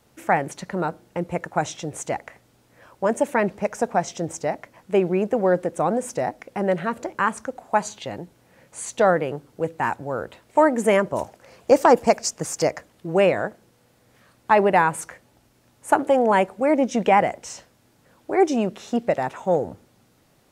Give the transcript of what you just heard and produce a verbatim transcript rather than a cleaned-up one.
friends to come up and pick a question stick. Once a friend picks a question stick, they read the word that's on the stick and then have to ask a question starting with that word. For example, if I picked the stick where, I would ask something like, where did you get it? Where do you keep it at home?